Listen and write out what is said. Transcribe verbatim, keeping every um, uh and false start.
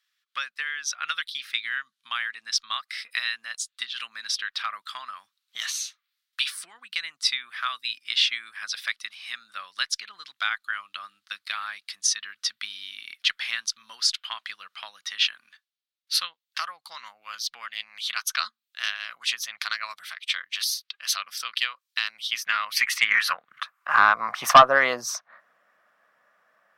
But there's another key figure mired in this muck, and that's Digital Minister Taro Kono. Yes. Before we get into how the issue has affected him, though, let's get a little background on the guy considered to be Japan's most popular politician. So, Taro Kono was born in Hiratsuka, uh, which is in Kanagawa Prefecture, just south of Tokyo, and he's now sixty years old. Um, his father is